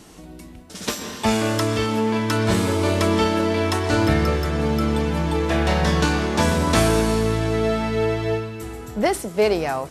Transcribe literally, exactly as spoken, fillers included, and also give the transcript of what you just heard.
This video